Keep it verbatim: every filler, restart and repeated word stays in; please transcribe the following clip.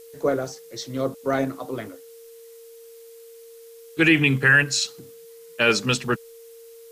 escuelas, el señor Brian Ottolanger. Good evening, parents. As Mister